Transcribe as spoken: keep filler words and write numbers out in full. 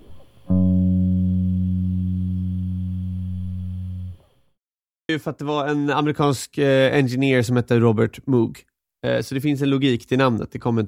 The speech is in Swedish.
För att det var en amerikansk eh, engineer som hette Robert Moog. Eh, så det finns en logik till namnet. Det kommer